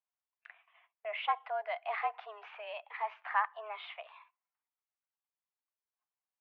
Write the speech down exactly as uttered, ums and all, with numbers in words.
Le château de Erakim-Seh restera inachevé.